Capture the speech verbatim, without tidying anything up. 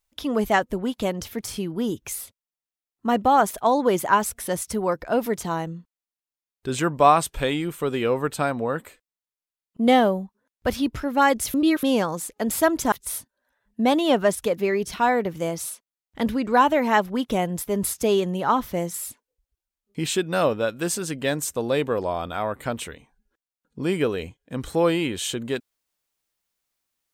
working without the weekend for two weeks. My boss always asks us to work overtime. Does your boss pay you for the overtime work? No, but he provides me meals and sometimes. Many of us get very tired of this, and we'd rather have weekends than stay in the office. He should know that this is against the labor law in our country. Legally, employees should get